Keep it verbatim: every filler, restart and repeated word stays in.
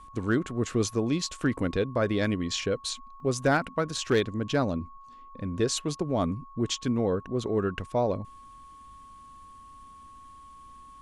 The route, which was the least frequented by the enemy's ships, was that by the Strait of Magellan, and this was the one which de Noort was ordered to follow.